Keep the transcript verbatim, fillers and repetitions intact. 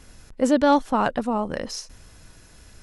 Isabelle thought of all this.